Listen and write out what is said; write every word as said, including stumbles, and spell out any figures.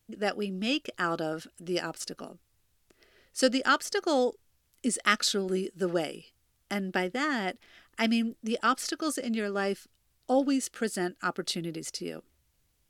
that we make out of the obstacle. So the obstacle is actually the way. And by that, I mean the obstacles in your life always present opportunities to you.